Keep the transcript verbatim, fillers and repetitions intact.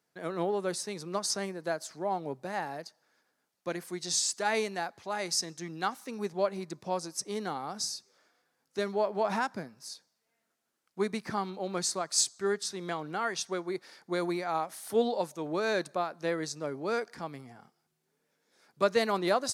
and all of those things. I'm not saying that that's wrong or bad, but if we just stay in that place and do nothing with what he deposits in us, then what, what happens? We become almost like spiritually malnourished, where we, where we are full of the word, but there is no work coming out. But then on the other